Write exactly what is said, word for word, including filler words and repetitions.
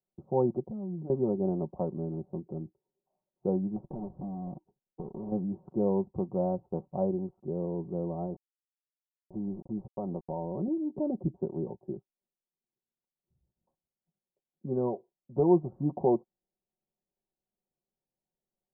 before you could tell he was maybe like in an apartment or something. So you just kind of saw their interview skills progress, their fighting skills, their life. He, he's fun to follow, and he, he kind of keeps it real, too. You know, there was a few quotes